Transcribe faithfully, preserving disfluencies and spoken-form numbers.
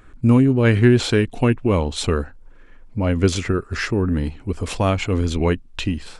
"Know you by hearsay quite well, sir," my visitor assured me with a flash of his white teeth.